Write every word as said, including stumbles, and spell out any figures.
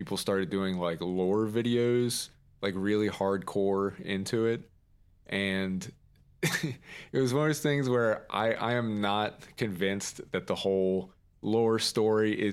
people started doing like lore videos, like really hardcore into it. And it was one of those things where I, I am not convinced that the whole lore story is